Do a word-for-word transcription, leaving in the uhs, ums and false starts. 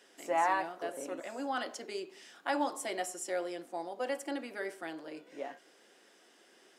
things, exactly. You know? That's sort of, and we want it to be, I won't say necessarily informal, but it's going to be very friendly. Yeah.